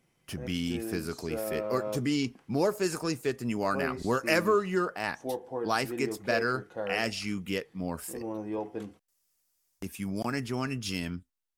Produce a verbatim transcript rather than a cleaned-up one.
to this be physically is, fit, uh, or to be more physically fit than you are now. Wherever you're at, life gets better as you get more fit. One of the open. If you want to join a gym,